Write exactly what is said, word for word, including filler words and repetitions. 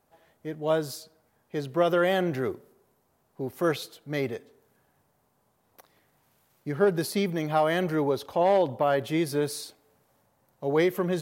It was his brother Andrew who first made it. You heard this evening how Andrew was called by Jesus away from his